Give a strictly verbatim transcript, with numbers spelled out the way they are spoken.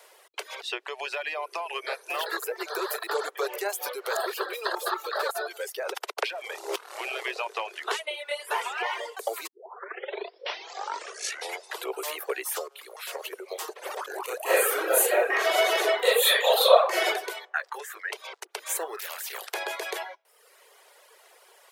Ce que vous allez entendre maintenant... Les anecdotes dans le podcast de Pascal. Aujourd'hui, nous lançons le podcast de Pascal. Jamais vous ne l'avez entendu. Envie de revivre les sons qui ont changé le monde. Le podcast de Pascal. Et c'est pour toi. À consommer sans modération.